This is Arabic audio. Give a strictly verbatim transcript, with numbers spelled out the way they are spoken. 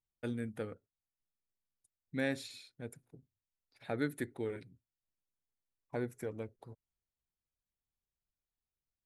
اسألني انت بقى. ماشي، هات الكورة. حبيبتي الكورة دي. حبيبتي والله الكورة.